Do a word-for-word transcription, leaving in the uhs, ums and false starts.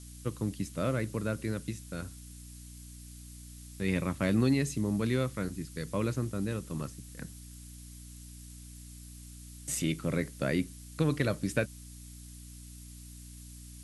Pero conquistador, ahí por darte una pista. Te dije Rafael Núñez, Simón Bolívar, Francisco de Paula Santander o Tomás Cipriano. Sí, correcto. Ahí como que la pista